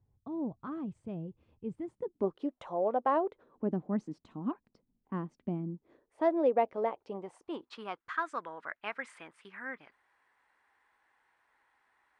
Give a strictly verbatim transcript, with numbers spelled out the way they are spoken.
"Oh, I say, is this the book you told about, where the horses talked?" asked Ben, suddenly recollecting the speech he had puzzled over ever since he heard it.